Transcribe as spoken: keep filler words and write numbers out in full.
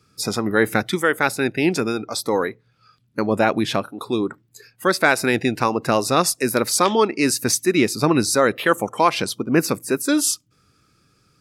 says something very fast, two very fascinating things, and then a story. And with that, we shall conclude. First fascinating thing the Talmud tells us is that if someone is fastidious, if someone is very careful, cautious with the mitzvah of tzitzis,